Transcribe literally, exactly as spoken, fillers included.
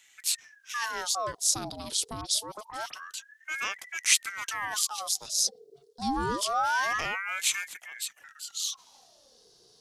Here's not Sandal Express for the market. Without extremely useless. You will enjoy the consequences.